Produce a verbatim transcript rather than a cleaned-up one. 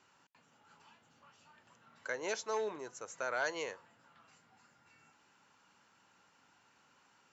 конечно умница старание